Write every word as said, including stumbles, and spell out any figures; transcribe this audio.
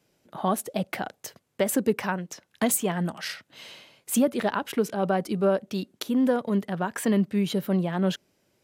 Horst Eckert, besser bekannt als Janosch. Sie hat ihre Abschlussarbeit über die Kinder- und Erwachsenenbücher von Janosch